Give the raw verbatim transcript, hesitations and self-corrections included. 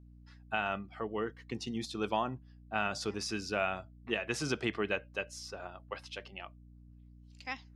Um, her work continues to live on. Uh, so this is, uh, yeah, this is a paper that that's uh, worth checking out. Okay.